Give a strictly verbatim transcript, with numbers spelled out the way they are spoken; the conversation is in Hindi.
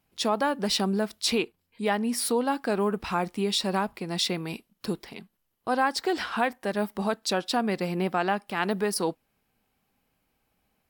चौदह दशमलव छह यानी सोलह करोड़ भारतीय शराब के नशे में धुत हैं। और आजकल हर तरफ बहुत चर्चा में रहने वाला कैनबिस